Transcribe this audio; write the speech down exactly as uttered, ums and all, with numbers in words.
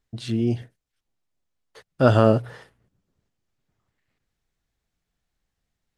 De. Aham.